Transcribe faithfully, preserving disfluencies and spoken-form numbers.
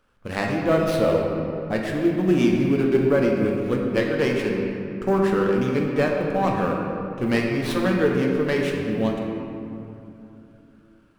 But had he done so, I truly believe he would have been ready to inflict degradation, torture, and even death upon her to make me surrender the information he wanted.